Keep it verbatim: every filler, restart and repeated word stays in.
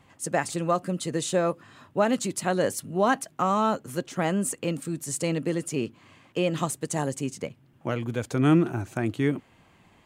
Sebastian, welcome to the show. Why don't you tell us, what are the trends in food sustainability in hospitality today? Well, good afternoon. Uh, thank you.